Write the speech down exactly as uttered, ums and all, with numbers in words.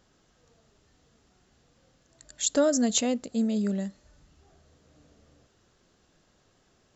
что означает имя юля